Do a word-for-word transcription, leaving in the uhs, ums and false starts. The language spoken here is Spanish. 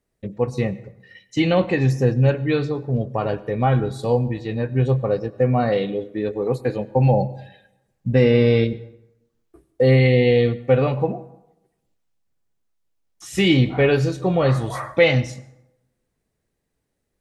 cien por ciento. Sino que si usted es nervioso como para el tema de los zombies y es nervioso para ese tema de los videojuegos que son como de... eh, perdón, ¿cómo? Sí, pero eso es como de suspenso.